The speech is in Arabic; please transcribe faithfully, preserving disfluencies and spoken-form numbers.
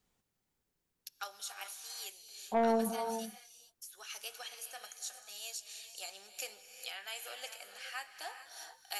او مش عارفين، او اه. مثلا في وحاجات واحنا لسه ما اكتشفناهاش. يعني ممكن، يعني انا عايزه اقول لك ان حتى